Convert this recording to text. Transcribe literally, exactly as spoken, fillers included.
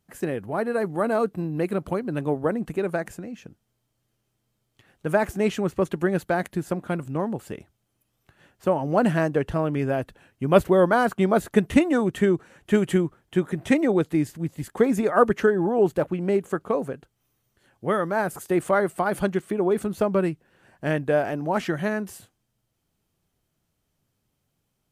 vaccinated? Why did I run out and make an appointment and go running to get a vaccination? The vaccination was supposed to bring us back to some kind of normalcy. So on one hand, they're telling me that you must wear a mask, you must continue to to to to continue with these with these crazy arbitrary rules that we made for COVID. Wear a mask, stay five five hundred feet away from somebody, and uh, and wash your hands.